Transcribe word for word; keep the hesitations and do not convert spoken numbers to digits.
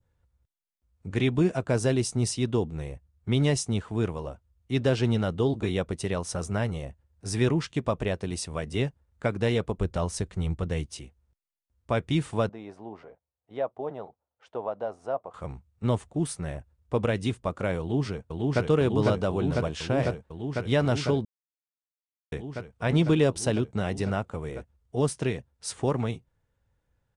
Грибы оказались несъедобные, меня с них вырвало, и даже ненадолго я потерял сознание, зверушки попрятались в воде, когда я попытался к ним подойти. Попив воды из лужи, я понял, что вода с запахом, но вкусная. Побродив по краю лужи, лужи которая лужи, была довольно лужи, большая, лужи, я нашел лужи. Они были абсолютно одинаковые, острые, с формой